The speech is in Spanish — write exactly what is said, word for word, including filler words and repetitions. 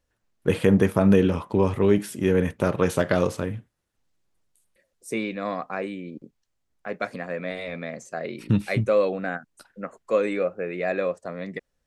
de gente fan de los cubos Rubik's y deben estar resacados ahí. Sí, no, hay, hay páginas de memes, hay, hay todo una, unos códigos de diálogos también que